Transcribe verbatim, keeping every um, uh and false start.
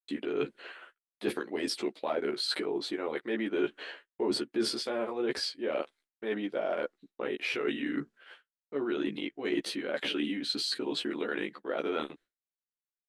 due to different ways to apply those skills. You know, like maybe the, what was it, business analytics? Yeah, maybe that might show you a really neat way to actually use the skills you're learning rather than